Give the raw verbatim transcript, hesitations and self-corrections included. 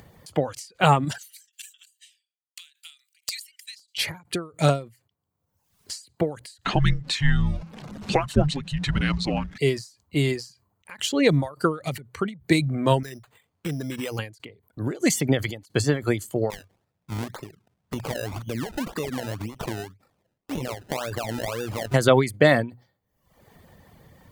sports. Um, but um, I do think this chapter of sports coming to platforms like YouTube and Amazon is is actually a marker of a pretty big moment in the media landscape. Really significant, specifically for YouTube, because the mission statement of YouTube, you know, as far as I know, is that has always been